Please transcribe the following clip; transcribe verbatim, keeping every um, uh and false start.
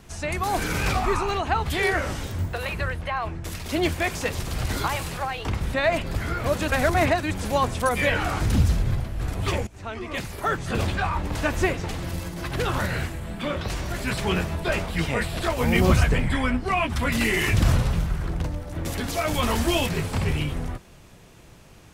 Sable, use a little help here! The laser is down. Can you fix it? I am trying. Okay, I'll just tear my head through these walls for a bit. Time to get personal. That's it. I just want to thank you for showing me what I've been doing wrong for years. If I want to rule this city,